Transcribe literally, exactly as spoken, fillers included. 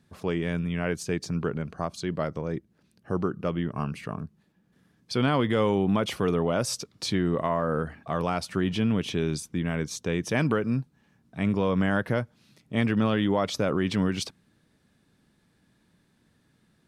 in the United States and Britain in Prophecy by the late Herbert W. Armstrong. So now we go much further west to our, our last region, which is the United States and Britain, Anglo-America. Andrew Miller, you watched that region. We were just